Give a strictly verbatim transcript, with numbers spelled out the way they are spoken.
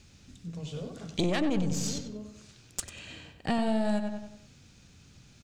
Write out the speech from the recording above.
Bonjour. Et Amélie. Bonjour. Euh,